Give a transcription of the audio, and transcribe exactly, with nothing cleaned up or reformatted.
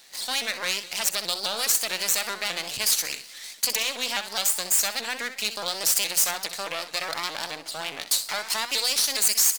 Unemployment rate has been the lowest that it has ever been in history. Today, we have less than seven hundred people in the state of South Dakota that are on unemployment. Our population is